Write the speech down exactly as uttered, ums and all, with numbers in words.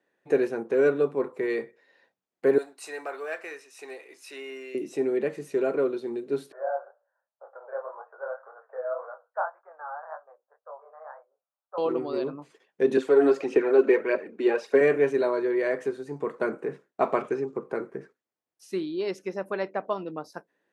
Interesante verlo porque, pero sin embargo, vea que si, si, ne- si, si no hubiera existido la revolución industrial, no tendríamos muchas de las cosas que hay ahora. Casi que nada realmente, todo viene de ahí, todo lo Ujú. moderno. Ellos fueron los que hicieron las vía- vías férreas y la mayoría de accesos importantes, apartes importantes. Sí, es que esa fue la etapa donde más